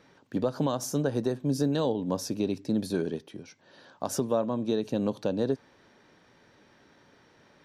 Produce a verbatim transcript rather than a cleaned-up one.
Bir bakıma aslında hedefimizin ne olması gerektiğini bize öğretiyor. Asıl varmam gereken nokta neresi?